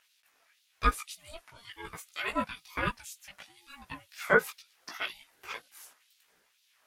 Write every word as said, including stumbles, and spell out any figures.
Das Kniebeugen ist eine der drei Disziplinen im Kraft-Dreikampf.